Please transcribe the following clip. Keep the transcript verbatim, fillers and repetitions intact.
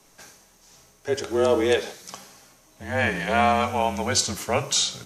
Patrick, where are we at? Okay, uh, well, on the Western Front,